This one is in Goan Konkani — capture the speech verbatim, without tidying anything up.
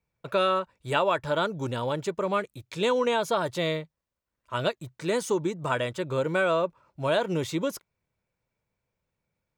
नाका ह्या वाठारांत गुन्यांवाचें प्रमाण इतलें उणें आसा हाचें. हांगां इतलें सोबीत भाड्याचें घर मेळप म्हळ्यार नशीबच.